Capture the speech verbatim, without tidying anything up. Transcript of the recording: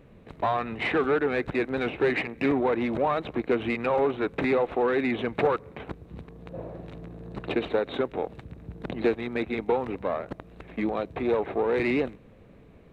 on sugar to make the administration do what he wants because he knows that P L four eighty is important. Just that simple. He doesn't even make any bones about it. If you want P L four eighty and